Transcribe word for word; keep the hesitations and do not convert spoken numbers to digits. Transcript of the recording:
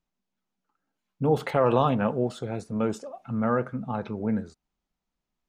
North Carolina also has the most American Idol winners.